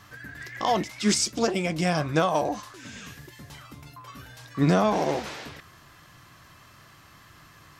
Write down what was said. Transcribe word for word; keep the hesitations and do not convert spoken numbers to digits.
Oh, you're splitting again! No! No!